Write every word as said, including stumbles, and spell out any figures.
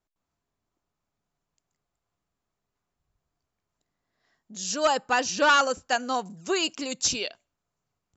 джой пожалуйста но выключи